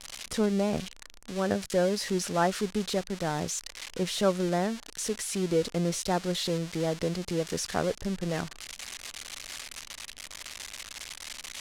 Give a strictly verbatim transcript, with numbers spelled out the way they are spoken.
Tournay, one of those whose life would be jeopardized if Chauvelin succeeded in establishing the identity of the Scarlet Pimpernel.